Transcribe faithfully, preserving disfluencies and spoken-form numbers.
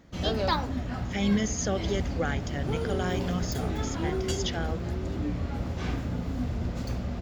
Famous Soviet writer Nikolai Nosov spent his childhood